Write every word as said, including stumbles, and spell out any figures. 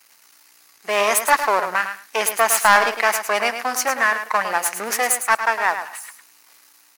De esta forma, estas fábricas pueden funcionar con las luces apagadas.